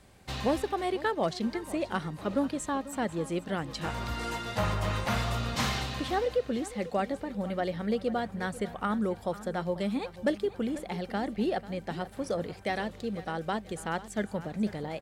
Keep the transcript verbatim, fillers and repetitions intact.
Voice of America Washington से अहम खबरों के साथ सादिया ज़ेब रांझा। पेशावर की पुलिस हेडक्वार्टर पर होने वाले हमले के बाद न सिर्फ आम लोग खौफजदा हो गए हैं, बल्कि पुलिस एहलकार भी अपने तहफ़्फ़ुज़ और इख्तियारात के मुतालबात के साथ सड़कों पर निकल आए।